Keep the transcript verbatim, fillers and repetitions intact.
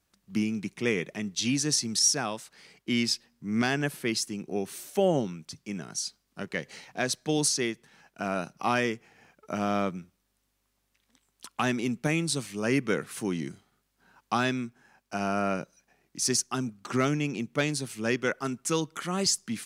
being declared. And Jesus himself is manifesting or formed in us. Okay, as Paul said, uh, I, um, I'm in pains of labor for you. I'm, uh, he says, I'm groaning in pains of labor until Christ be